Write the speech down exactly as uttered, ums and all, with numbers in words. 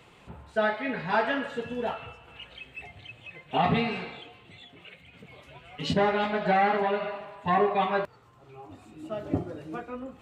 साकिन हाजम सतूरा हाफिज इशफाक अहमद जार वालिद फारूक अहमद